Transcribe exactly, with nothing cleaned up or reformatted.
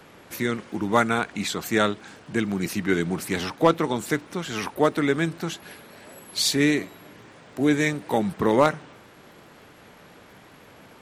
urbana y social del municipio de Murcia. Esos cuatro conceptos, esos cuatro elementos se pueden comprobar